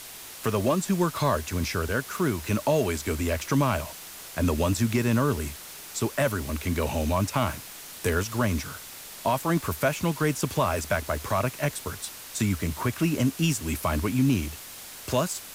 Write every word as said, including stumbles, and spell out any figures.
For the ones who work hard to ensure their crew can always go the extra mile, and the ones who get in early so everyone can go home on time, there's Grainger, offering professional-grade supplies backed by product experts so you can quickly and easily find what you need. Plus,